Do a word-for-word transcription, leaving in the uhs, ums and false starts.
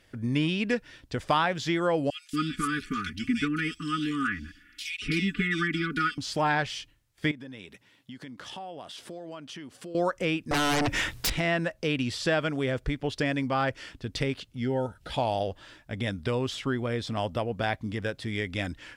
need to five zero one five five. You can donate online. K D K radio dot com slash feed the need. You can call us, four one two, four eight nine, one zero eight seven. We have people standing by to take your call. Again, those three ways, and I'll double back and give that to you again.